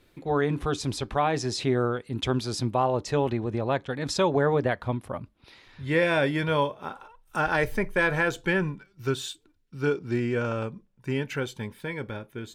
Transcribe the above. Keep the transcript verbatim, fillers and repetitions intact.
We're in for some surprises here in terms of some volatility with the electorate. If so, where would that come from? Yeah, you know, I, I think that has been the the the uh, the interesting thing about this.